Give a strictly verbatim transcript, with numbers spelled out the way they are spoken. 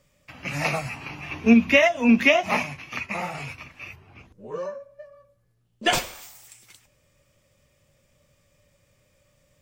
¿Un qué? ¿Un qué?